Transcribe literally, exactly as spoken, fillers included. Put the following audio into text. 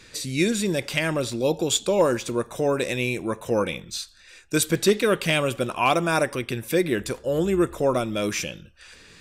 It's using the camera's local storage to record any recordings. This particular camera has been automatically configured to only record on motion.